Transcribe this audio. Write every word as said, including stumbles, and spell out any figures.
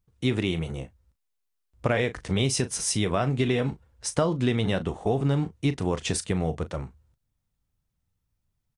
и времени. Проект «Месяц с Евангелием» стал для меня духовным и творческим опытом.